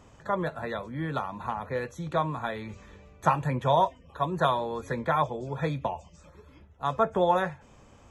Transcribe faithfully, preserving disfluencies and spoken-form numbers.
今日係由於南下嘅資金係暫停咗，咁就成交好稀薄。啊，不過咧。